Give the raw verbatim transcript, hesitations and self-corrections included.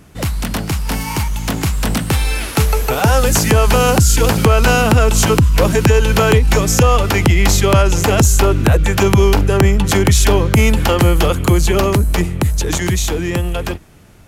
همه سیاوش شد ولد شد راه دلبری یا سادگیشو از دست داد. ندیده بودم اینجوری شو این همه وقت کجا بودی چجوری شدی انقدر